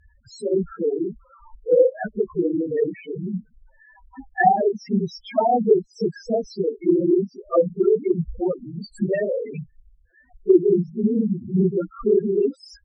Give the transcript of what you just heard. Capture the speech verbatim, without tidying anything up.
social or ethical relations, as his childhood successor is of great importance today. It is deemed neither courteous